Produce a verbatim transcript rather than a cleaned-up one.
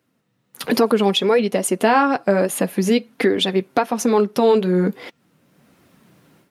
Le temps que je rentre chez moi, il était assez tard. Euh, ça faisait que j'avais pas forcément le temps de